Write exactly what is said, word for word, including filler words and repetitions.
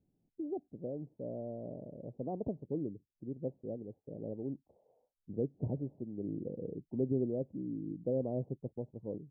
بالضبط فاهم، ف فده عامةً في كُلّه مش في الكبير بس يعني، بس يعني أنا باقول ما بقيتش حاسس إن ال الكوميديا دلوقتي جاية معايا سكة في مصر خالص.